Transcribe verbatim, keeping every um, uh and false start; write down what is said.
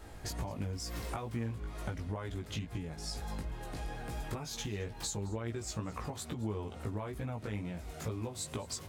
its partners Albion and Ride with G P S. Last year saw riders from across the world arrive in Albania for Lost Dots